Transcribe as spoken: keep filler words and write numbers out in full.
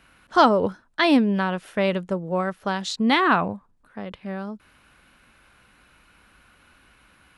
"Oh, I am not afraid of the war flash now," cried Harold.